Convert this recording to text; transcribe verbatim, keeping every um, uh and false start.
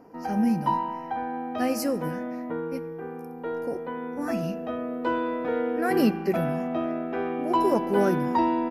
寒いの？大丈夫？え、怖い？何言ってるの？僕は怖いの？